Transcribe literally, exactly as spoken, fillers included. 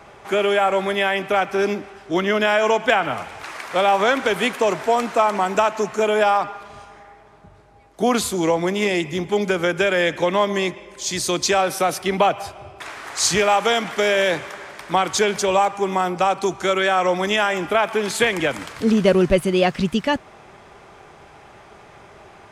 căruia România a intrat în Uniunea Europeană. Îl avem pe Victor Ponta, în mandatul căruia cursul României din punct de vedere economic și social s-a schimbat. Și îl avem pe Marcel Ciolacu, în mandatul căruia România a intrat în Schengen. Liderul P S D i-a criticat